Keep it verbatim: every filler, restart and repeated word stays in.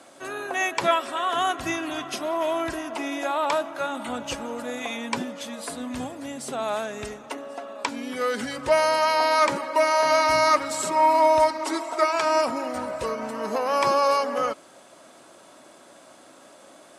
कहाँ दिल छोड़ दिया, कहाँ छोड़े इन जिस्मों ने साए, यही बार बार सोचता हूँ तन्हा मैं।